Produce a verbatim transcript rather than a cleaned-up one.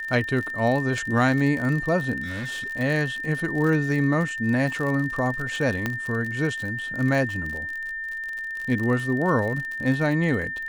I took all this grimy unpleasantness as if it were the most natural and proper setting for existence imaginable. It was the world as I knew it,